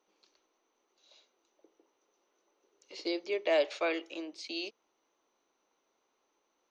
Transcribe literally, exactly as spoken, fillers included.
Save the attached file in C.